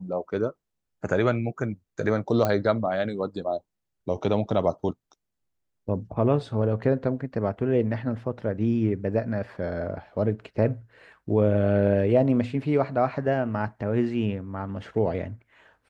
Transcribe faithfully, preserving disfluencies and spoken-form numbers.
لو كده. فتقريبا ممكن تقريبا كله هيجمع يعني ويودي معاه. لو كده ممكن ابعتهولك. طب خلاص، هو لو كده انت ممكن تبعتولي، لان احنا الفترة دي بدأنا في حوار الكتاب، ويعني ماشيين فيه واحدة واحدة مع التوازي مع المشروع يعني.